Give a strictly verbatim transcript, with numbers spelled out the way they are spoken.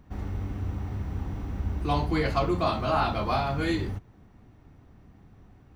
ลองคุยกับเขาดูก่อนเมื่อไหร่แบบว่าเฮ้ย